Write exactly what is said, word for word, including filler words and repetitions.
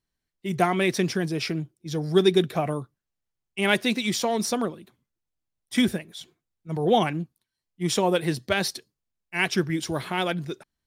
He dominates in transition. He's a really good cutter. And I think that you saw in Summer League two things. Number one, you saw that his best attributes were highlighted